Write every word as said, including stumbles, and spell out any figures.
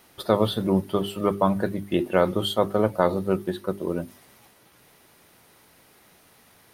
Stava seduto sulla panca di pietra addossata alla casa del pescatore.